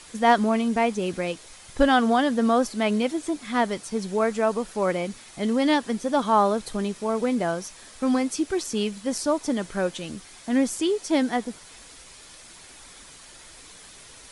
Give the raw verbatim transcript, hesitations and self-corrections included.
That morning by daybreak, put on one of the most magnificent habits his wardrobe afforded, and went up into the hall of twenty-four windows, from whence he perceived the Sultan approaching, and received him at the